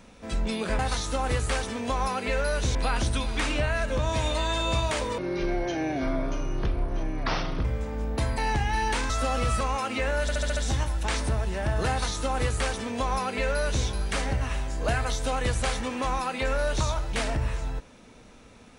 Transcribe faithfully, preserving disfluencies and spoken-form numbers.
As histórias, as memórias, vais do piano. Histórias, órias, leva as histórias, as memórias, leva as histórias, as memórias.